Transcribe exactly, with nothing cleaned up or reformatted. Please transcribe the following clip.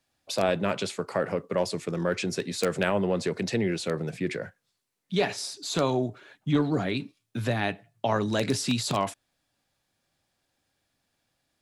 side, not just for CartHook, but also for the merchants that you serve now and the ones you'll continue to serve in the future? Yes. So you're right that our legacy software